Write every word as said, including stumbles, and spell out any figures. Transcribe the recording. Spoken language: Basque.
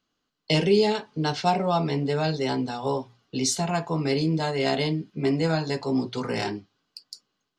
Herria Nafarroa mendebaldean dago, Lizarrako merindadearen mendebaldeko muturrean.